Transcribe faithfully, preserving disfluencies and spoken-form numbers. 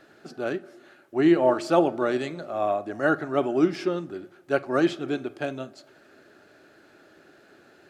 This day, we are celebrating uh, the American Revolution, the Declaration of Independence.